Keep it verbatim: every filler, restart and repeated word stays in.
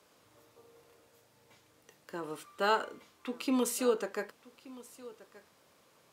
Така, в та... Тук има силата, как... Тук има силата, как...